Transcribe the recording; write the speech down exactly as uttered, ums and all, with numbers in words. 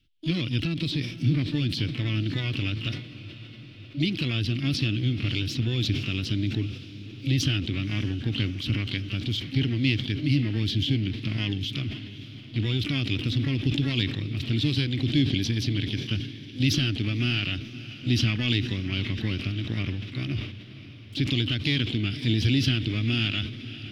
Joo, ja tämä on tosi hyvä pointsi, että tavallaan niin kuin ajatella, että minkälaisen asian ympärille sä voisit tällaisen niin kuin lisääntyvän arvon kokemuksen rakentaa. Että jos firma miettii, että mihin mä voisin synnyttää alustan, niin voi just ajatella, että tässä on paljon puhuttu valikoimasta. Eli se on se niin kuin tyypillinen esimerkki, että lisääntyvä määrä lisää valikoimaa, joka koetaan niin kuin arvokkaana. Sitten oli tämä kertymä, eli se lisääntyvä määrä